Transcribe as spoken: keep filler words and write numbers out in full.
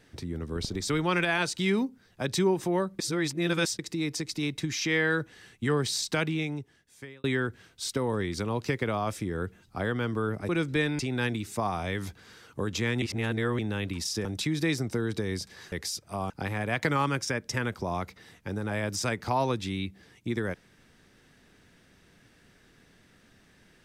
to university. So we wanted to ask you at two oh four, sixty-eight sixty-eight to share your studying failure stories. And I'll kick it off here. I remember I would have been nineteen ninety-five or January ninety-six. On Tuesdays and Thursdays, uh, I had economics at ten o'clock, and then I had psychology either at